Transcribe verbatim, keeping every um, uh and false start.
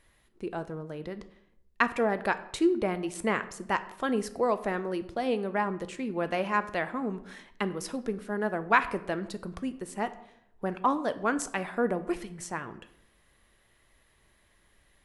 the other related, after I'd got two dandy snaps at that funny squirrel family playing around the tree where they have their home, and was hoping for another whack at them to complete the set, when all at once I heard a whiffing sound.